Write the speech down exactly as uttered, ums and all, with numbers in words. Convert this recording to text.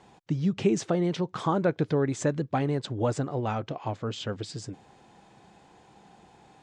The U K's Financial Conduct Authority said that Binance wasn't allowed to offer services in